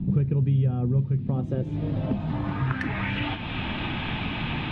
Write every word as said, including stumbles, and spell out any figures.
quick. It'll be a real quick process.